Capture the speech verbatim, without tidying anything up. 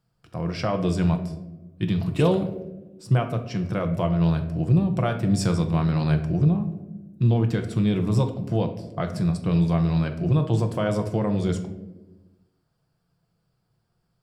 Капитал решават да вземат един хотел, смятат, че им трябва два милиона и половина, правят емисия за два милиона и половина, новите акционери влизат, купуват акции на стойност два милиона и половина, то затова е затворено за изкуп.